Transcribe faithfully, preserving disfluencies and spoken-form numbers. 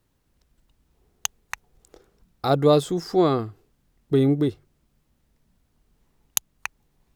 Aduasu fua kpeingbe.